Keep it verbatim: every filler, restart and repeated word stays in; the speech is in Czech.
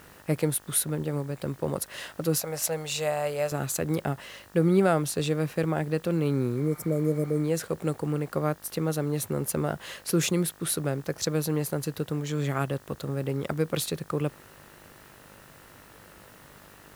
a jakým způsobem těm obětem pomoct. A to si myslím, že je zásadní a domnívám se, že ve firmách, kde to není, nicméně vedení je schopno komunikovat s těma zaměstnancema slušným způsobem, tak třeba zaměstnanci toto můžou žádat po tom vedení, aby prostě takovouhle